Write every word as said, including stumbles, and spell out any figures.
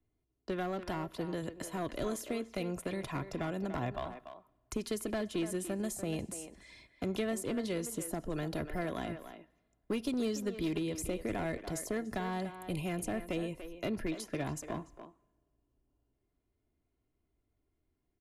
developed often to help illustrate things that are talked about in the Bible, teach us about Jesus and the saints, and give us images to supplement our prayer life. We can use the beauty of sacred art to serve God, enhance our faith, and preach the gospel.